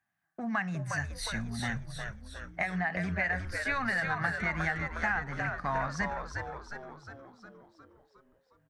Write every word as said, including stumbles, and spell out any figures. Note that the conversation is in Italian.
umanizzazione, è una liberazione dalla materialità delle cose